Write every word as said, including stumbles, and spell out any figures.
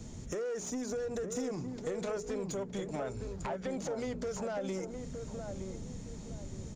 Hey, Sizwe and the team. Interesting topic, man. I think for me personally,